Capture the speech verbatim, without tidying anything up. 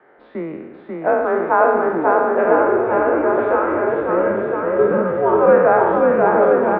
She, she, as my past, my past, and I was having a shine, a shine, a shine, a shine,